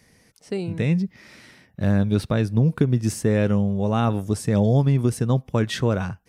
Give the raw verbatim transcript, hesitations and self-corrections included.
Sim. Entende? Uh, meus pais nunca me disseram, Olavo, você é homem, você não pode chorar.